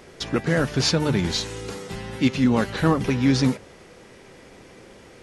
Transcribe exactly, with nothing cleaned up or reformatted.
Repair facilities. If you are currently using